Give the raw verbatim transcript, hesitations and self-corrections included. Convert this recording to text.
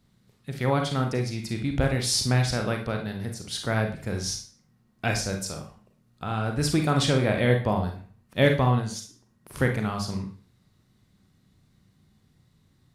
If you're watching on Diggs YouTube, you better smash that like button and hit subscribe because I said so. Uh, this week on the show, we got Eric Ballman. Eric Ballman is freaking awesome.